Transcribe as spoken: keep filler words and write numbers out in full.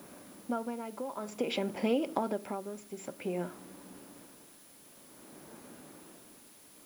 But when I go on stage and play, all the problems disappear.